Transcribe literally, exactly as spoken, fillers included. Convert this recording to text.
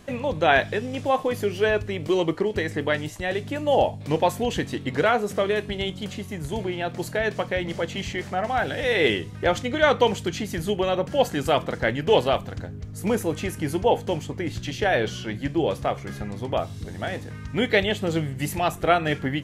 Ну да, это неплохой сюжет, и было бы круто, если бы они сняли кино. Но послушайте, игра заставляет меня идти чистить зубы и не отпускает, пока я не почищу их нормально. Эй, я уж не говорю о том, что чистить зубы надо после завтрака, а не до завтрака. Смысл чистки зубов в том, что ты счищаешь еду, оставшуюся на зубах, понимаете? Ну и, конечно же, весьма странное поведение